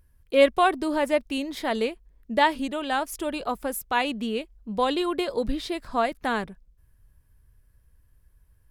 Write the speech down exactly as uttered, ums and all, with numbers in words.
এরপর দুহাজার তিন সালে 'the hero love story of a spy' দিয়ে বলিউডে অভিষেক হয় তাঁর।